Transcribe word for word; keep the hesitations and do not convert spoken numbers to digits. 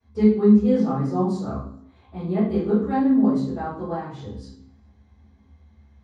Dick winked his eyes also, and yet they looked rather moist about the lashes.